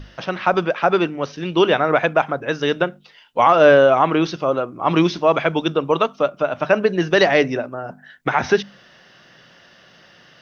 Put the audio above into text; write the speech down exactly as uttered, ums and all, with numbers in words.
عشان حابب حابب الممثلين دول. يعني انا بحب احمد عز جدا وعمرو يوسف او عمرو يوسف اه بحبه جدا برضك. فكان بالنسبه لي عادي، لا ما ما حسيتش